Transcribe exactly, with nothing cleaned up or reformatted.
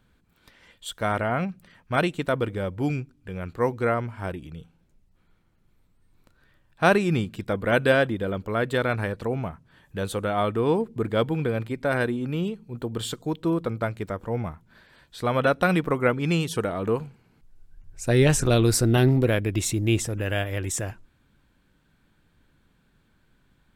Sekarang, mari kita bergabung dengan program hari ini. Hari ini kita berada di dalam pelajaran Hayat Roma, dan Saudara Aldo bergabung dengan kita hari ini untuk bersekutu tentang kitab Roma. Selamat datang di program ini, Saudara Aldo. Saya selalu senang berada di sini, Saudara Elisa.